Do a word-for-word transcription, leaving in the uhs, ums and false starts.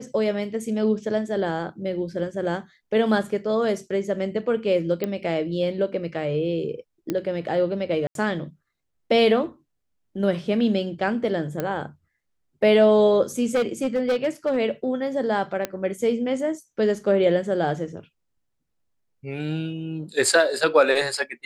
obviamente sí me gusta la ensalada, me gusta la ensalada, pero más que todo es precisamente porque es lo que me cae bien, lo que me cae, lo que me, algo que me caiga sano. Pero no es que a mí me encante la ensalada. Pero si, ser- si tendría que escoger una ensalada para comer seis meses, pues escogería la ensalada César. Mm, esa, esa cuál es, esa que